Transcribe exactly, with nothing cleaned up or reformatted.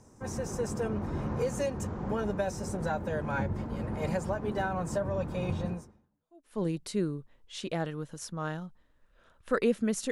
Assist system isn't one of the best systems out there in my opinion. It has let me down on several occasions. Hopefully, too, she added with a smile. For if Mister